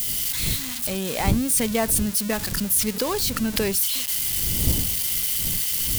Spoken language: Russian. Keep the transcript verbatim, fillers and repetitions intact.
И они садятся на тебя как на цветочек, ну то есть